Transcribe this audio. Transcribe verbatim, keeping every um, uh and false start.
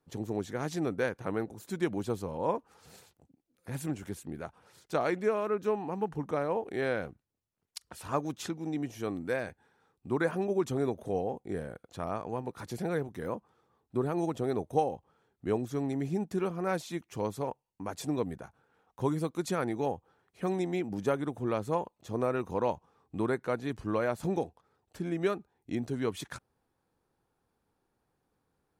정성호 씨가 하시는데 다음엔 꼭 스튜디오에 모셔서 했으면 좋겠습니다. 자, 아이디어를 좀 한번 볼까요? 예. 사구칠구 님이 주셨는데 노래 한 곡을 정해놓고 예. 자, 한번 같이 생각해 볼게요. 노래 한 곡을 정해놓고 명수 형님이 힌트를 하나씩 줘서 맞히는 겁니다. 거기서 끝이 아니고 형님이 무작위로 골라서 전화를 걸어 노래까지 불러야 성공. 틀리면 인터뷰 없이 가...